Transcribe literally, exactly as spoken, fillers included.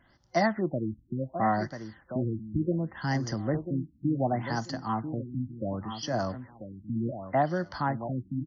Everybody so far who has taken the time to listen to what I have to offer from show to show. And whatever podcasting